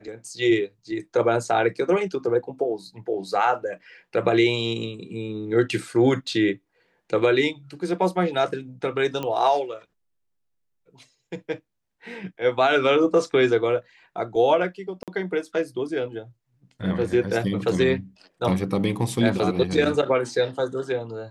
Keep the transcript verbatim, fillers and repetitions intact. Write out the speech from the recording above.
antes de, de trabalhar nessa área aqui, eu trabalhei em tudo. Trabalhei com pous, em pousada, trabalhei em, em hortifruti, trabalhei em tudo que você possa imaginar. Trabalhei dando aula. É, várias, várias outras coisas. Agora, agora aqui que eu tô com a empresa faz doze anos já. É, vai fazer, é, vai fazer, não, então já tá bem consolidado. É, fazer doze né? anos agora, esse ano faz doze anos, né?